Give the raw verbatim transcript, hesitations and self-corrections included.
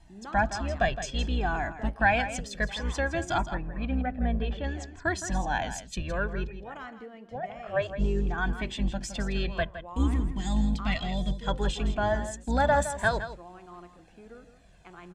It's brought to you by T B R, Book Riot subscription service offering reading recommendations personalized to your reading. What I'm doing today. Great new nonfiction books to read, but overwhelmed by all the publishing buzz? Let us help.